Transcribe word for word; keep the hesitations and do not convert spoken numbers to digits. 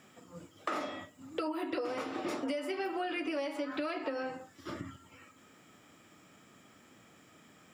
टोए टोए, जैसे मैं बोल रही थी वैसे टोए टोए।